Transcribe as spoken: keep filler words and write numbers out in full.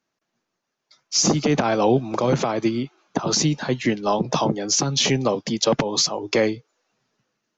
司機大佬唔該快啲，頭先喺元朗唐人新村路跌左部手機